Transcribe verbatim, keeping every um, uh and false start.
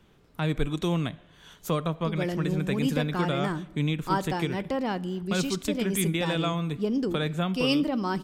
అవి పెరుగుతూ ఉన్నాయి. సార్ట్ ఆఫ్ పాకెట్ ఎక్స్పెండిచర్ తగ్గించడానికి కూడా యు నీడ్ ఫుడ్ సెక్యూరిటీ. మరి ఫుడ్ సెక్యూరిటీ ఇండియాలో ఎలా ఉంది? For example